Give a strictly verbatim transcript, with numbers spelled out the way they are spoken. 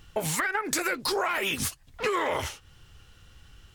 Venom to the grave! Ugh.